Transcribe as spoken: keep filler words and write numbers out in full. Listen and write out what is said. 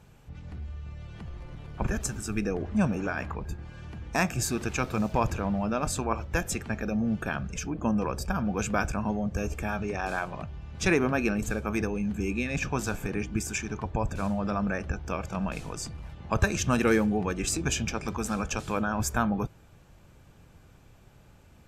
Ha tetszett ez a videó, nyomj egy lájkot! Elkészült a csatorna Patreon oldala, szóval ha tetszik neked a munkám, és úgy gondolod, támogass bátran havonta egy kávé árával. Cserébe megjelenítelek a videóim végén, és hozzáférést biztosítok a Patreon oldalam rejtett tartalmaihoz. Ha te is nagy rajongó vagy, és szívesen csatlakoznál a csatornához, támogat